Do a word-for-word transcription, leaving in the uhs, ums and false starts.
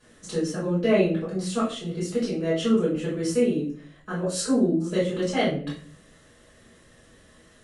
Ministers have ordained what instruction it is fitting their children should receive and what schools they should attend.